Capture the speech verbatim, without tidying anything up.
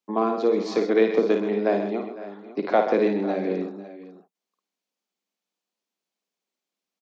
Romanzo Il segreto del millennio di Catherine Neville.